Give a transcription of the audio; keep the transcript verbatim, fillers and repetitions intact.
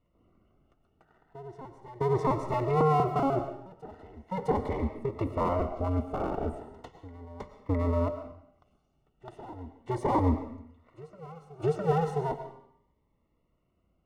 That's okay. fifty-five, twenty-five. Just, um, just, um, just, just, just,